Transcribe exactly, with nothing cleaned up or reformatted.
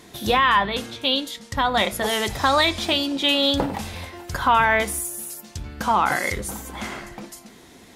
Yeah, they changed color. So they're the color changing cars. Cars.